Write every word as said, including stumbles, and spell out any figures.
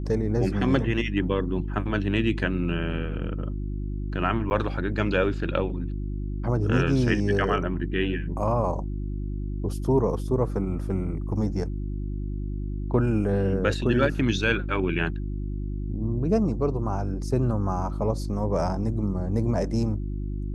بالتالي لازم ومحمد ينام. هنيدي برضو، محمد هنيدي كان آه، كان عامل برضو حاجات جامدة قوي في الأول. محمد آه، صعيدي في هنيدي الجامعة الأمريكية. اه اسطوره اسطوره في ال... في الكوميديا. كل مم، بس كل دلوقتي مش زي الأول يعني. بيجني برضو مع السن، ومع خلاص ان هو بقى نجم نجم قديم.